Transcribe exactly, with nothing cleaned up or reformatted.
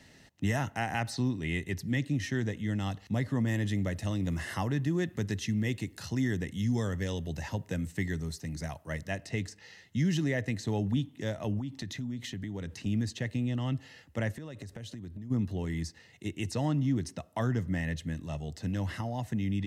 Yeah, absolutely. It's making sure that you're not micromanaging by telling them how to do it, but that you make it clear that you are available to help them figure those things out, right? That takes usually, I think, so a week, uh, a week to two weeks should be what a team is checking in on. But I feel like, especially with new employees, it, it's on you. It's the art of management level to know how often you need